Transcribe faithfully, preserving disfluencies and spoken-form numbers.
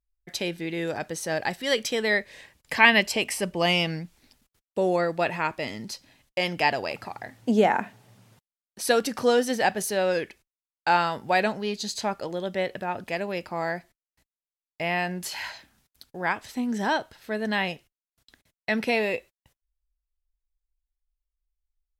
Tay Voodoo episode, I feel like Taylor kind of takes the blame for what happened in Getaway Car. Yeah. So to close this episode, um, why don't we just talk a little bit about Getaway Car and wrap things up for the night? M K,